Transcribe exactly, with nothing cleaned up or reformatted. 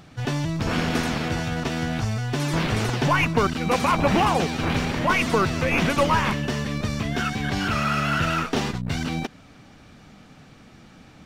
Whitebird is about to blow! Whitebird stays in the last!